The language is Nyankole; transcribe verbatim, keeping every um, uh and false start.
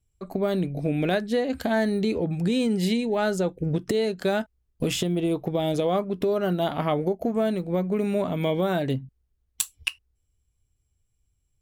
kuba niguhumura gye kandi obwingi waaza kuguteeka oshemereire kubanza wagutoorana ahabw'okuba niguba gurimu amabaare.